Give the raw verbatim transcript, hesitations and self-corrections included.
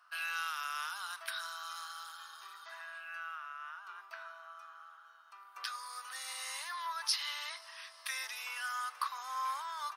तूने मुझे तेरी आँखों